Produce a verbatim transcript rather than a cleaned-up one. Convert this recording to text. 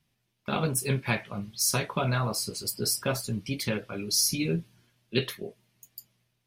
Darwin's impact on psychoanalysis is discussed in detail by Lucille Littrow.